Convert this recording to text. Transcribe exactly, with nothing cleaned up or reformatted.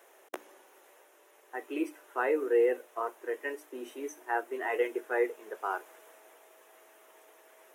At least five rare or threatened species have been identified in the park.